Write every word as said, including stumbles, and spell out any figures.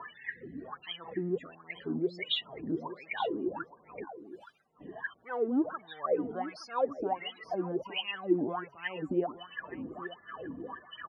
I hope you enjoy my conversation with Gloria. Now, welcome, Lori. I'm so excited to have you on my view.